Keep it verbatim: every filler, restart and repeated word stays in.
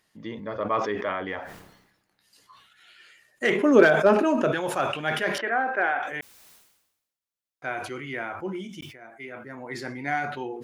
di Database Italia. Ecco, allora, l'altra volta abbiamo fatto una chiacchierata eh, teoria politica e abbiamo esaminato